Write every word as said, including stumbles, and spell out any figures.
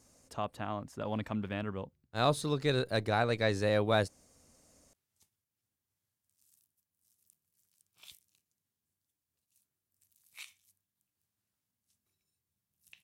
top talents that want to come to Vanderbilt. I also look at a, a guy like Isaiah West.